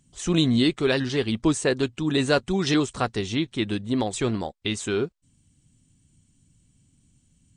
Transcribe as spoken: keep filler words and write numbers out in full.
souligné que l'Algérie possède tous les atouts géostratégiques et de dimensionnement, et ce,